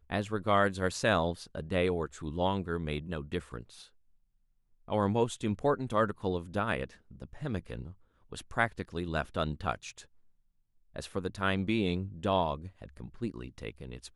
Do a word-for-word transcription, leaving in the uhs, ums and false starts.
As regards ourselves, a day or two longer made no difference. Our most important article of diet, the pemmican, was practically left untouched. As for the time being, dog had completely taken its